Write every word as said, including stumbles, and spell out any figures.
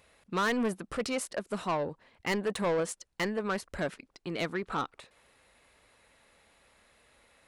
Mine was the prettiest of the whole, and the tallest, and the most perfect in every part.